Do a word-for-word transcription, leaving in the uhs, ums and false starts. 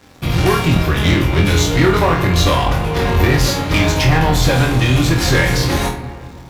Working for you in the spirit of Arkansas, this is Channel seven News at six.